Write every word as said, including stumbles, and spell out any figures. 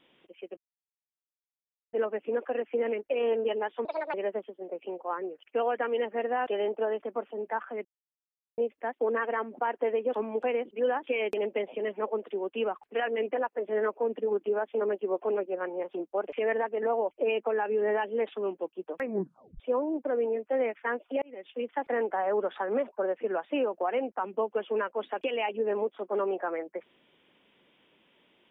De los vecinos que residen en, en Viandar son mayores de sesenta y cinco años. Luego también es verdad que dentro de ese porcentaje de pensionistas, una gran parte de ellos son mujeres viudas que tienen pensiones no contributivas. Realmente las pensiones no contributivas, si no me equivoco, no llegan ni a ese importe. Sí es verdad que luego eh, con la viudedad le sube un poquito. Hay una pensión proveniente de Francia y de Suiza, treinta euros al mes, por decirlo así, o cuarenta. Tampoco es una cosa que le ayude mucho económicamente.